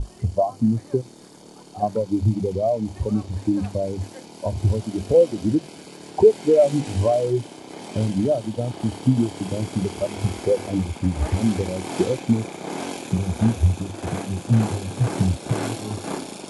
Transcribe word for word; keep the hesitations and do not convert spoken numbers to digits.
warten musste. Aber wir sind wieder da und ich freue mich auf jeden Fall auf die heutige Folge. Die wird kurz werden, weil ähm, ja, die ganzen Studios, die ganzen bekannten Sporteinrichtungen haben bereits geöffnet. Und dann sind wir jetzt